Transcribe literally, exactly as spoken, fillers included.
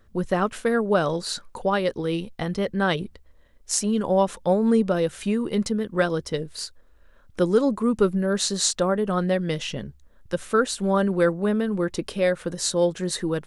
without farewells, quietly and at night, seen off only by a few intimate relatives. The little group of nurses started on their mission, the first one where women were to care for the soldiers who had